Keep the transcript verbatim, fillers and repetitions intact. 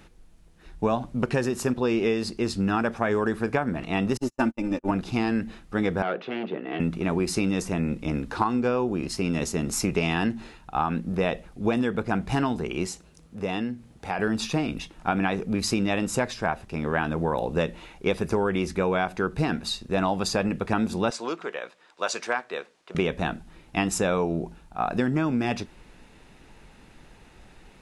Well, because it simply is is not a priority for the government, and this is something that one can bring about change in. And you know, we've seen this in in Congo, we've seen this in Sudan. Um, that when there become penalties, then patterns change. I mean, I, we've seen that in sex trafficking around the world. That if authorities go after pimps, then all of a sudden it becomes less lucrative, less attractive to be a pimp. And so uh, there are no magic.